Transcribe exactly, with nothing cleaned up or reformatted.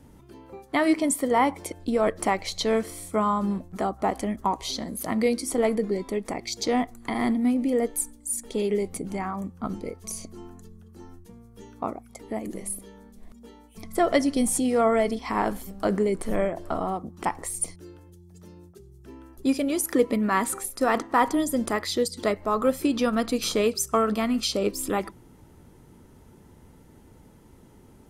Now you can select your texture from the pattern options. I'm going to select the glitter texture and maybe let's scale it down a bit. Alright, like this. So as you can see, you already have a glitter uh, text. You can use clip-in masks to add patterns and textures to typography, geometric shapes or organic shapes like